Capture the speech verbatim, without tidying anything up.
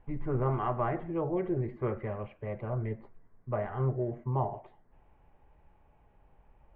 Die Zusammenarbeit wiederholte sich zwölf Jahre später mit "Bei Anruf Mord".